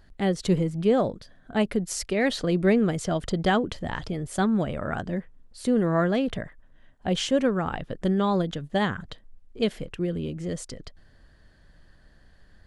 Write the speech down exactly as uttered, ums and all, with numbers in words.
As to his guilt, I could scarcely bring myself to doubt that in some way or other, sooner or later, I should arrive at the knowledge of that, if it really existed.